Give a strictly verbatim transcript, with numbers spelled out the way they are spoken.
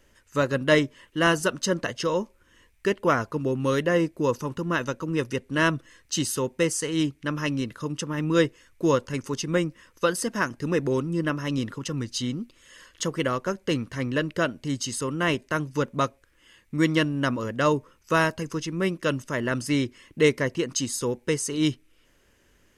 và gần đây là dậm chân tại chỗ. Kết quả công bố mới đây của Phòng Thương mại và Công nghiệp Việt Nam, chỉ số pê xê i năm hai nghìn không trăm hai mươi của Thành phố Hồ Chí Minh vẫn xếp hạng thứ mười bốn như năm hai nghìn không trăm mười chín. Trong khi đó các tỉnh thành lân cận thì chỉ số này tăng vượt bậc. Nguyên nhân nằm ở đâu và Thành phố Hồ Chí Minh cần phải làm gì để cải thiện chỉ số pê xê i?